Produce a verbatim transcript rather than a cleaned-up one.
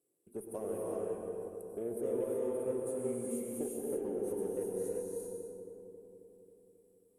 The five, although I have felt to use foot pedals on this.